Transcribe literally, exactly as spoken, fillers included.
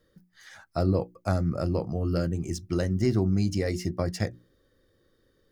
A lot, um, a lot more learning is blended or mediated by tech.